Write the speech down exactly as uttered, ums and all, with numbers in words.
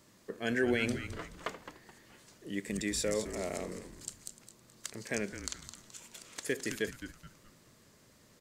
under wing, you can do so. Um, I'm kind of fifty fifty.